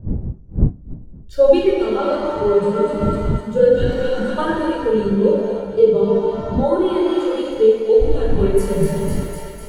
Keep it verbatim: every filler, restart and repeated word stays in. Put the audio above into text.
ছবিতে নবাগত অর্জুন, যদি রূপান্তরিত লিঙ্গ এবং মৌরিয়ানের চরিত্রে অভিনয় করেছেন।